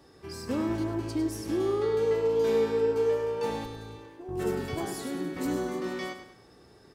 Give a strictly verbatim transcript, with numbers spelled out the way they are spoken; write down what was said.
Solo Gesù, un passo in più.